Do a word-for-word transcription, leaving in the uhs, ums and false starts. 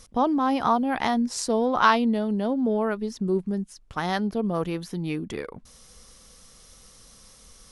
Upon my honor and soul, I know no more of his movements, plans, or motives than you do.